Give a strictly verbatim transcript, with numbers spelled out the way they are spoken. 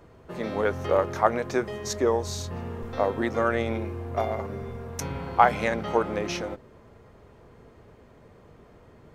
Working with uh, cognitive skills, uh, relearning um, eye-hand coordination.